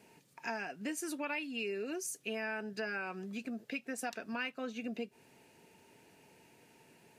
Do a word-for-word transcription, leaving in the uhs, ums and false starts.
Uh, this is what I use, and um, you can pick this up at Michael's. You can pick